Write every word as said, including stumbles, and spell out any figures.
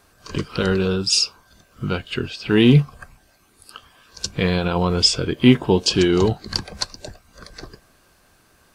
declare it as vector three, and I want to set it equal to